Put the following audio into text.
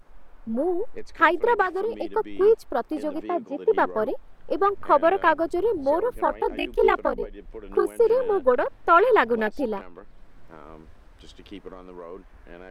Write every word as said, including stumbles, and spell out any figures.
ମୁଁ ହାଇଦ୍ରାବାଦରେ ଏକ କ୍ୱିଜ୍ ପ୍ରତିଯୋଗିତା ଜିତିବା ପରେ ଏବଂ ଖବର କାଗଜରେ ମୋର ଫଟୋ ଦେଖିଲା ପରେ ଖୁସିରେ ମୋ ଗୋଡ଼ ତଳେ ଲାଗୁନଥିଲା।